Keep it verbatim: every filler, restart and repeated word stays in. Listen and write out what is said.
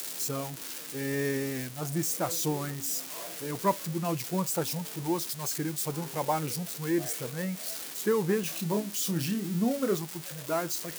são, é, nas licitações. É, o próprio Tribunal de Contas está junto conosco, nós queremos fazer um trabalho junto com eles também. Então eu vejo que vão surgir inúmeras oportunidades para que